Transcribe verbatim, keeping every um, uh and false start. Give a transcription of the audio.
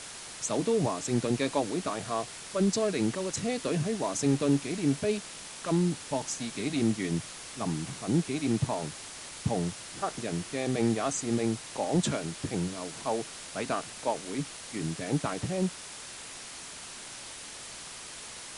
首都華盛頓嘅國會大廈運載靈柩嘅車隊喺華盛頓紀念碑、金博士紀念園、林肯紀念堂同黑人嘅命也是命廣場停留後，抵達國會圓頂大廳。